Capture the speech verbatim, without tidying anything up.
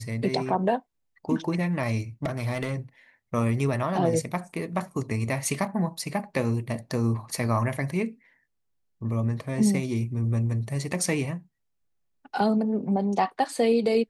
sẽ Đi chọc đi lòng đất. cuối cuối tháng này ba ngày hai đêm. Rồi như bà nói là mình Ừ. sẽ bắt cái bắt phương tiện người ta xe khách đúng không, xe khách từ từ Sài Gòn ra Phan Thiết, rồi mình thuê Ừ. xe gì, mình mình mình thuê xe taxi vậy hả? Ờ, mình mình đặt taxi đi